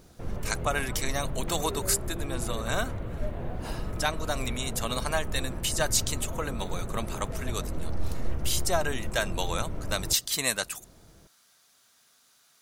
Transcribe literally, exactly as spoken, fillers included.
닭발을 이렇게 그냥 오독오독 뜯으면서 에? 짱구당님이 저는 화날 때는 피자, 치킨, 초콜릿 먹어요. 그럼 바로 풀리거든요. 피자를 일단 먹어요. 그 다음에 치킨에다 초